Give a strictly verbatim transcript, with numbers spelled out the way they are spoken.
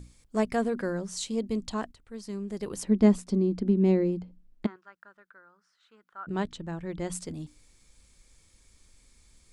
Like other girls, she had been taught to presume that it was her destiny to be married, and like other girls, she had thought much about her destiny.